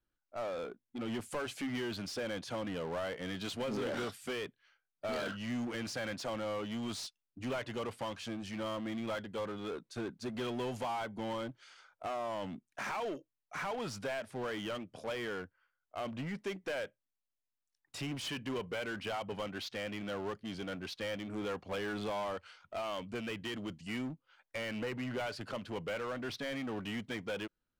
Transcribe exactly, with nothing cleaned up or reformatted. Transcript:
uh, you know, your first few years in San Antonio, right? And it just wasn't yeah. a good fit. Uh, yeah. You in San Antonio, you was you like to go to functions, you know what I mean? You like to go to the to to get a little vibe going. Um, how how is that for a young player? Um, do you think that teams should do a better job of understanding their rookies and understanding who their players are um, than they did with you? And maybe you guys could come to a better understanding, or do you think that it